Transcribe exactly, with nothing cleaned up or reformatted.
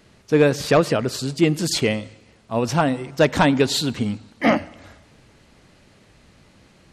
这个小小的时间之前啊，我看在看一个视频，